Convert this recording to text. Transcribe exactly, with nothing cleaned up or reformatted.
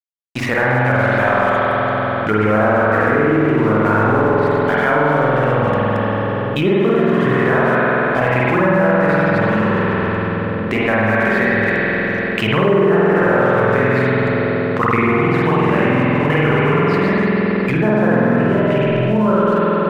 y serán traspasados. Lo llevarán de rey y gobernadores a causa de mi nombre. Y esto les sucederá para que puedan dar testimonio. Tengan presente que no deberán dejar sorpresa, porque yo mismo les daré una elocuencia y una sabiduría que ninguno